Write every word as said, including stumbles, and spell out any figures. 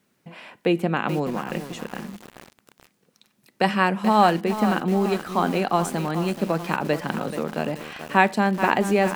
بیت معمور معرفی شدند. به هر حال بیت معمور یک خانه آسمانیه که با کعبه تناظر داره، هرچند بعضی از